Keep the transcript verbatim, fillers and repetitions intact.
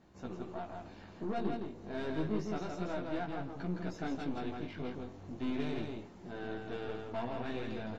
څه لپاره ولې د دې سره سره بیا هم کوم کسان چې معرفي شول ډېری د باور